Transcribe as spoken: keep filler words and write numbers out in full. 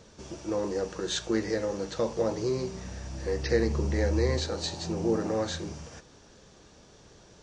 Normally I put a squid head on the top one here and a tentacle down there, so it sits in the water nice and